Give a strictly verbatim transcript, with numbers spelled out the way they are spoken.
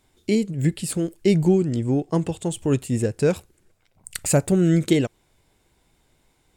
Et vu qu'ils sont égaux niveau importance pour l'utilisateur, ça tombe nickel.